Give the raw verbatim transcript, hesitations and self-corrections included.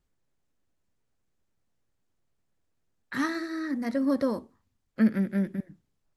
ああ、なるほど。うんうんうんうん。